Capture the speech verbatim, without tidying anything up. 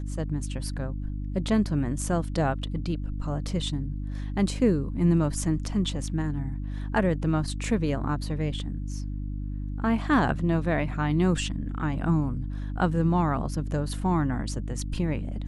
said Mister Scope, a gentleman self-dubbed a deep politician, and who, in the most sententious manner, uttered the most trivial observations. "I have no very high notion, I own, of the morals of those foreigners at this period.